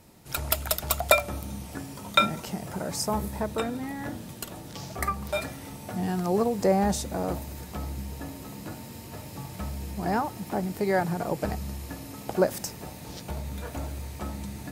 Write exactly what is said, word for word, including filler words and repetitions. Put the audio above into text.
Okay, put our salt and pepper in there. And a little dash of, well, if I can figure out how to open it, lift.